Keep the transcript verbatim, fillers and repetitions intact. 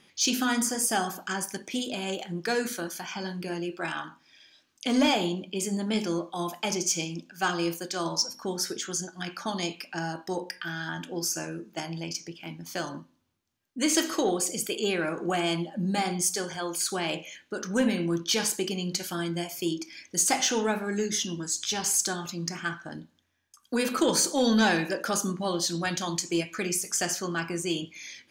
She finds herself as the P A and gopher for Helen Gurley Brown. Elaine is in the middle of editing Valley of the Dolls, of course, which was an iconic uh, book and also then later became a film. This, of course, is the era when men still held sway, but women were just beginning to find their feet. The sexual revolution was just starting to happen. We, of course, all know that Cosmopolitan went on to be a pretty successful magazine.